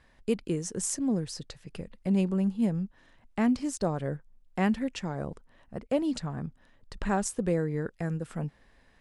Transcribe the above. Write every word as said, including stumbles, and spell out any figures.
It is a similar certificate enabling him and his daughter and her child at any time to pass the barrier and the front.